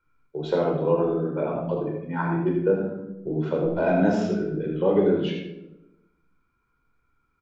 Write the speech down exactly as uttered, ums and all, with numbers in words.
وسعر الدولار بقى مقابل الجنيه عالي جدا. فبقى الناس ال- الراجل